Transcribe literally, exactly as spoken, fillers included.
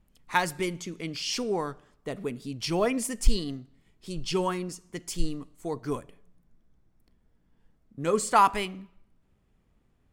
has been to ensure that when he joins the team, he joins the team for good. No stopping,